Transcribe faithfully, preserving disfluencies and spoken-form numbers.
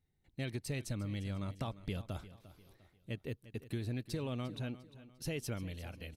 neljäkymmentäseitsemän miljoonaa tappiota. Että et, et kyllä se nyt silloin on sen seitsemän miljardin